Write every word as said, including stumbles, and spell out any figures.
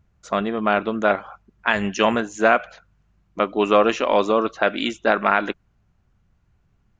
رسانی به مردم در انجام ضبط و گزارش آزار و تبعیض در محل